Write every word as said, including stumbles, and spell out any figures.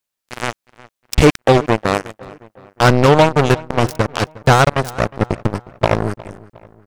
take over my life. I'm no longer living myself. I die myself with the following you.